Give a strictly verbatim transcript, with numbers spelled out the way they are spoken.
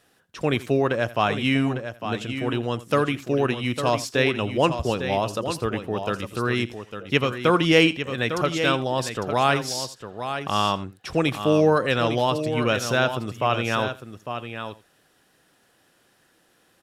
twenty-four to F I U, mentioned forty-one thirty-four to Utah State in a one-point loss. That was thirty-four thirty-three. Give up thirty-eight in a touchdown loss to Rice. Um, twenty-four in a loss to U S F in the Fighting Out.